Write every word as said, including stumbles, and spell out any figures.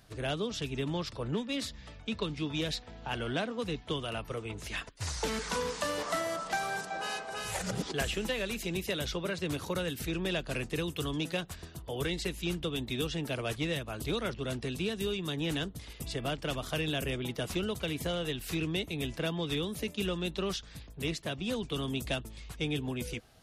Grado, seguiremos con nubes y con lluvias a lo largo de toda la provincia. La Xunta de Galicia inicia las obras de mejora del firme de la carretera autonómica Ourense ciento veintidós en Carballeda de Valdeorras. Durante el día de hoy y mañana se va a trabajar en la rehabilitación localizada del firme en el tramo de once kilómetros de esta vía autonómica en el municipio.